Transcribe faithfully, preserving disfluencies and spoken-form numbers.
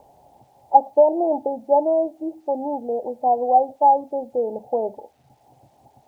Actualmente ya no es disponible usar Wi-Fi desde el juego.